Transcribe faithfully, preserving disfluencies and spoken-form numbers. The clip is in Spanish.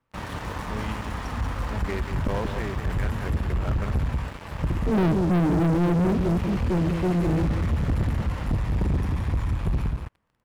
muy como que si todos se tenían que matar.